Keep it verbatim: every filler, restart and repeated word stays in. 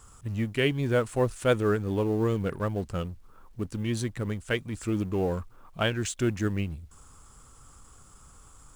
And you gave me that fourth feather in the little room at Rembleton, with the music coming faintly through the door. I understood your meaning.